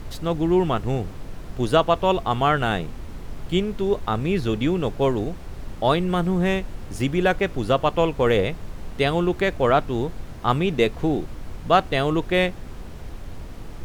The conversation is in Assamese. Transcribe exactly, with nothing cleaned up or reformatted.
কৃষ্ণগুৰুৰ মানুহ, পূজা পাতল আমাৰ নাই, কিন্তু আমি যদিও নকৰোঁ, অইন মানুহে যিবিলাকে পূজা পাতল কৰে তেওঁলোকে কৰাটো আমি দেখোঁ বা তেওঁলোকে